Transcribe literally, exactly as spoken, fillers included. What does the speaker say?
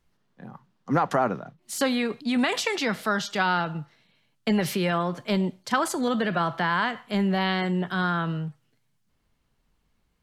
Yeah, I'm not proud of that. So you you mentioned your first job in the field, and tell us a little bit about that. And then, um,